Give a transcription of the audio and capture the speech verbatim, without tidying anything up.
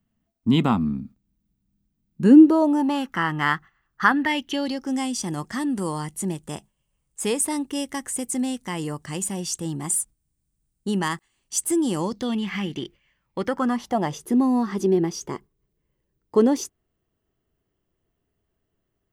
にばん、文房具メーカーが販売協力会社の幹部を集めて生産計画説明会を開催しています。今、質疑応答に入り、男の人が質問を始めました。この質